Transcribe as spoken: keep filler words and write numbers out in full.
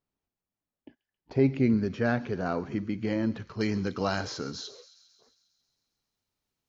Taking the jacket out, he began to clean the glasses.